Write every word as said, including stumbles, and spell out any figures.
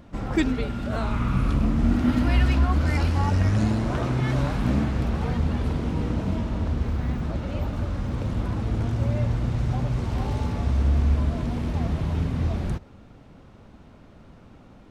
Couldn't be. Uh... Where do we go, grandfather?